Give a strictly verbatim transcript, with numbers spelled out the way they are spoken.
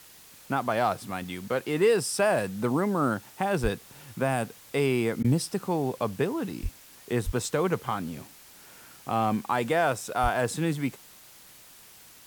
Not by us, mind you, but it is said, the rumor has it, that a mystical ability is bestowed upon you. Um, I guess uh, as soon as you become